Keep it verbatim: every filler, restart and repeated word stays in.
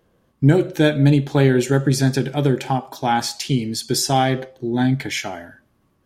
Note that many players represented other top-class teams beside Lancashire.